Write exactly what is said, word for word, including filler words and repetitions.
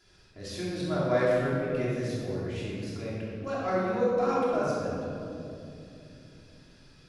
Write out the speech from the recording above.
As soon as my wife heard me give this order, she exclaimed, "What are you about, husband?"